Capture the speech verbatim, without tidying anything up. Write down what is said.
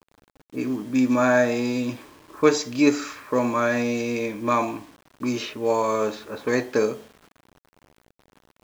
it would be my first gift from my mum, which was a sweater.